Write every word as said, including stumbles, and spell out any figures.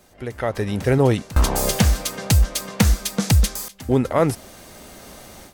Plecate dintre noi. Un an